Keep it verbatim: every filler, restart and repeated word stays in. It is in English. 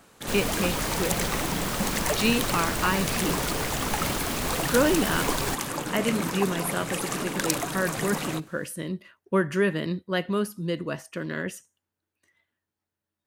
It takes grit. G R I T. Growing up, I didn't view myself as a particularly hardworking person or driven like most Midwesterners.